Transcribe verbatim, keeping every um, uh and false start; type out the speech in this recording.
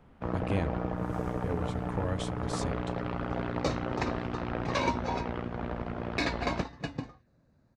Again, there was a chorus of assent.